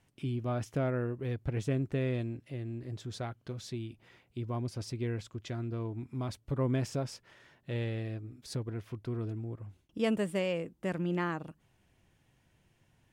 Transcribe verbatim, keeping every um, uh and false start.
y va a estar eh, presente en, en, en sus actos y, y vamos a seguir escuchando más promesas eh, sobre el futuro del muro. Y antes de terminar,